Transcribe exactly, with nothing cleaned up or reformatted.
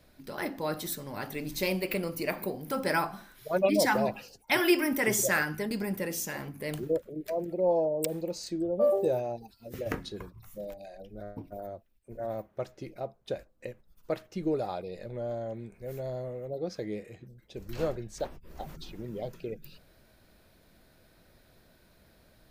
E poi ci sono altre vicende che non ti racconto, però No, no, no, diciamo beh, è un libro interessante, è un libro interessante. lo, lo andrò, lo andrò sicuramente a, a leggere. È una, una- una parti- ah, cioè, è particolare, è una, è una, una cosa che cioè, bisogna pensarci, quindi anche